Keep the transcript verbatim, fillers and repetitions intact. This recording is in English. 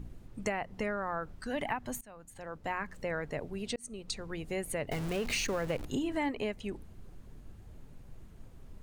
that there are good episodes that are back there that we just need to revisit and make sure that even if you